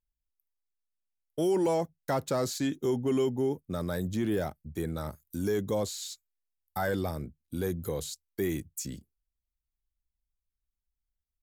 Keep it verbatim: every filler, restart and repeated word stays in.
Ụlọ kachasị ogologo na Naịjirịa dị na Lagos Island, Lagos Steeti.